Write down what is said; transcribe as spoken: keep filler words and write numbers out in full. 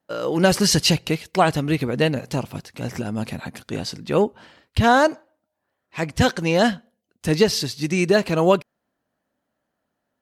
وناس لسه تشكك. طلعت أمريكا بعدين اعترفت قالت لا ما كان حق قياس الجو، كان حق تقنية تجسس جديدة كانوا وقت